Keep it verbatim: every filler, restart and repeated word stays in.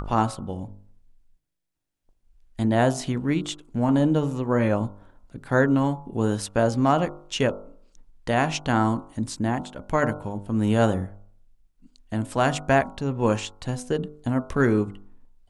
possible. And as he reached one end of the rail, the cardinal, with a spasmodic chip, dashed down and snatched a particle from the other, and flashed back to the bush, tested and approved